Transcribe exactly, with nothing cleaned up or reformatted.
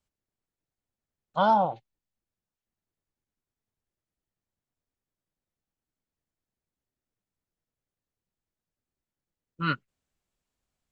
哦，嗯